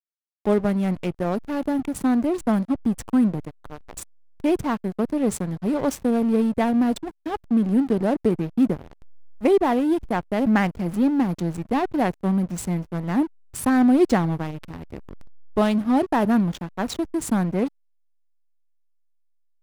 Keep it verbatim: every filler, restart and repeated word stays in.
قربانیان ادعا کردند که ساندرز به آنها بیت کوین بدهکار است. طی تحقیقات رسانه‌های استرالیایی در مجموع هفت میلیون دلار بدهی دارد. وی برای یک دفتر مرکزی مجازی در پلتفرم دیسنترالند سرمایه جمع‌آوری کرده بود. با این حال بعداً مشخص شد که ساندرز